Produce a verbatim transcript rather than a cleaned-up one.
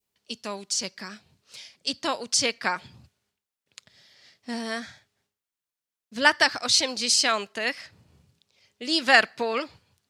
I to ucieka. I to ucieka. W latach osiemdziesiątych Liverpool